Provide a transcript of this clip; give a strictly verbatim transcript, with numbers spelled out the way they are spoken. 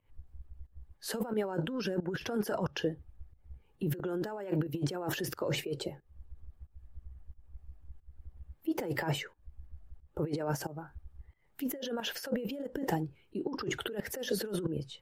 Sowa miała duże, błyszczące oczy i wyglądała, jakby wiedziała wszystko o świecie. Witaj, Kasiu, powiedziała sowa. Widzę, że masz w sobie wiele pytań i uczuć, które chcesz zrozumieć.